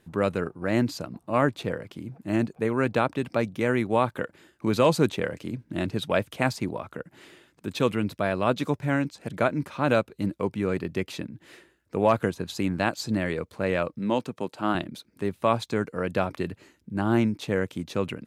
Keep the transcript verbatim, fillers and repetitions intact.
brother Ransom are Cherokee, and they were adopted by Gary Walker, who is also Cherokee, and his wife Cassie Walker. The children's biological parents had gotten caught up in opioid addiction. The Walkers have seen that scenario play out multiple times. They've fostered or adopted nine Cherokee children.